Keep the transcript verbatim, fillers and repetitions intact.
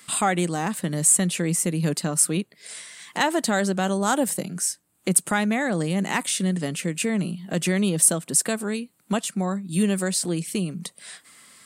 hearty laugh in a Century City Hotel suite. Avatar is about a lot of things. It's primarily an action-adventure journey, a journey of self-discovery, much more universally themed.